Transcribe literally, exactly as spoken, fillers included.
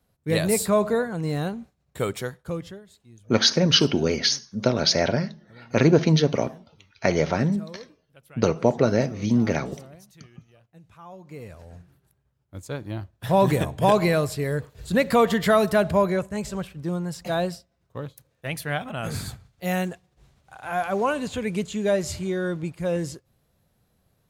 We had yes. Nick Coker on the end. Coacher. Coacher, excuse me. L'extrem sud-oest de la serra arriba fins a prop, a llevant del poble de Vingrau. And Paul Gale. That's it, yeah. Paul Gale. Paul Gale's here. So Nick Coacher, Charlie Todd, Paul Gale, thanks so much for doing this, guys. Of course. Thanks for having us. And I, I wanted to sort of get you guys here because